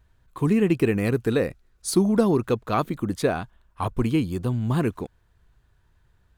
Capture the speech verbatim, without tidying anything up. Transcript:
குளிரடிக்கிற நேரத்துல சூடா ஒரு கப் காஃபி குடிச்சா அப்படியே இதமா இருக்கும்.